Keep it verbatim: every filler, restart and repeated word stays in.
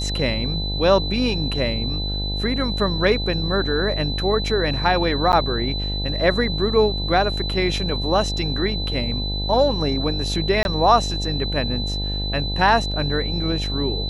rights came, well-being came, freedom from rape and murder and torture and highway robbery, and every brutal gratification of lust and greed came only when the Sudan lost its independence and passed under English rule.